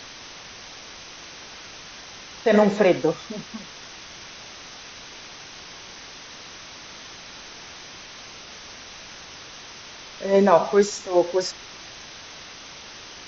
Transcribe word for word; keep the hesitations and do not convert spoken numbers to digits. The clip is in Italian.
Se non freddo. Eh, no, questo, questo